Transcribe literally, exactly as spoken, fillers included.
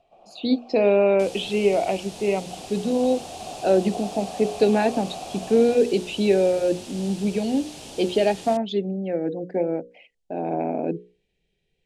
Ensuite, euh, j'ai ajouté un petit peu d'eau, euh, du concentré de tomate, un tout petit peu, et puis euh, du bouillon. Et puis à la fin, j'ai mis euh, donc euh, euh,